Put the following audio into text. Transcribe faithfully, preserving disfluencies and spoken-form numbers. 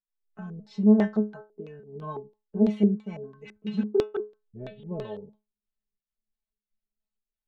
あのしなやかさっていうのの大先生なんですけどね、今の